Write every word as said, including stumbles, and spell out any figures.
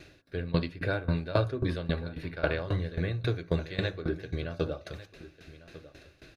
Per modificare un dato bisogna modificare ogni elemento che contiene quel determinato dato.